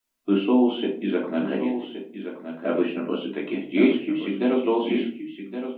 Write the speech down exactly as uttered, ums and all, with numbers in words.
высовывался из окна кареты. Обычно после таких действий всегда раздавался